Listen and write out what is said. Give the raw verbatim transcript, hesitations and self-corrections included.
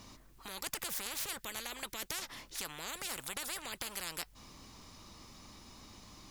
முகத்துக்கு ஃபேஷியல் பண்ணலாம்னு பார்த்தா என் மாமியார் விடவே மாட்டேங்கிறாங்க.